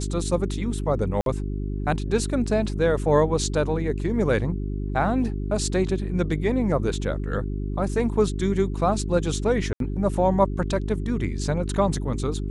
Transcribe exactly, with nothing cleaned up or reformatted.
injustice of its use by the North, and discontent therefore was steadily accumulating, and, as stated in the beginning of this chapter, I think was due to class legislation in the form of protective duties and its consequences,